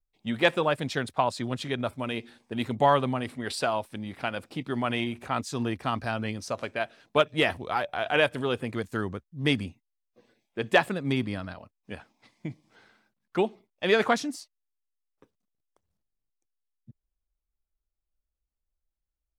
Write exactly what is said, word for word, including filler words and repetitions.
You get the life insurance policy. Once you get enough money, then you can borrow the money from yourself and you kind of keep your money constantly compounding and stuff like that. But yeah, I, I'd have to really think of it through, but maybe. The definite maybe on that one. Yeah. Cool. Any other questions?